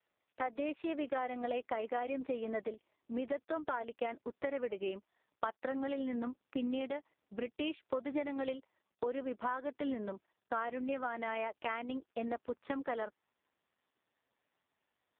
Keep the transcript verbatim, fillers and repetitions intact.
തദ്ദേശീയ വികാരങ്ങളെ കൈകാര്യം ചെയ്യുന്നതിൽ മിതത്വം പാലിക്കാൻ ഉത്തരവിടുകയും പത്രങ്ങളിൽ നിന്നും പിന്നീട് ബ്രിട്ടീഷ് പൊതുജനങ്ങളിൽ ഒരു വിഭാഗത്തിൽ നിന്നും കാരുണ്യവാനായ കാനിങ് എന്ന പുച്ഛം കലർ